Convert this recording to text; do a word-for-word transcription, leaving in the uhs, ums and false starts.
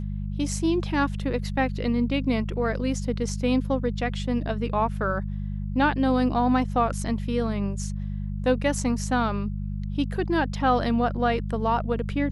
He seemed half to expect an indignant or at least a disdainful rejection of the offer, not knowing all my thoughts and feelings, though guessing some. He could not tell in what light the lot would appear